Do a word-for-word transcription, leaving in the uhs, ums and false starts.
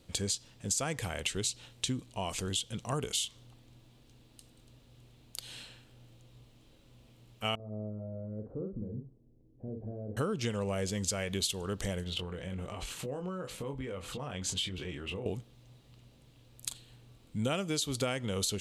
and psychiatrists to authors and artists. Uh, Kirkman has had her generalized anxiety disorder, panic disorder, and a former phobia of flying since she was eight years old. None of this was diagnosed, so